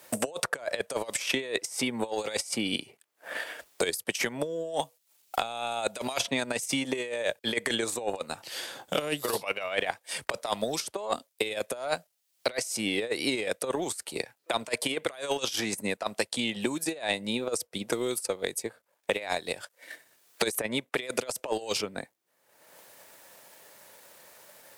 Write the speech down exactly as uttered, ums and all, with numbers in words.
водка – это вообще символ России. То есть почему а, домашнее насилие легализовано, грубо говоря? Потому что это Россия и это русские. Там такие правила жизни, там такие люди, они воспитываются в этих реалиях. То есть они предрасположены.